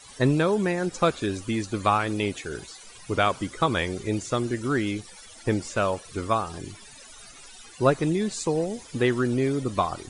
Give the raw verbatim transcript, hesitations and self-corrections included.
And no man touches these divine natures without becoming, in some degree, himself divine. Like a new soul, they renew the body.